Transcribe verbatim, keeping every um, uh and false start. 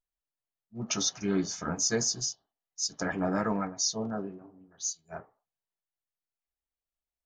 Muchos criollos franceses se trasladaron a la zona de la universidad.